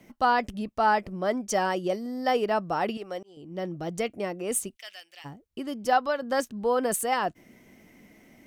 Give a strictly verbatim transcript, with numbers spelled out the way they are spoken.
ಗಿಪಾಟ್ ಗಿಪಾಟ್ ಮಂಚಾ ಎಲ್ಲಾ ಇರ ಬಾಡ್ಗಿ ಮನಿ ನನ್ ಬಜೆಟ್ನ್ಯಾಗೇ ಸಿಕ್ಕದಂದ್ರ ಇದ್ ಜಬರ್ದಸ್ತ್ ಬೋನಸ್ಸೇ ಆತ್.